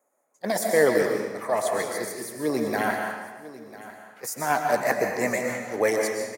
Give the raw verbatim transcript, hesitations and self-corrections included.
And that's fairly across race. It's, it's really not, it's really not, it's not an epidemic the way it's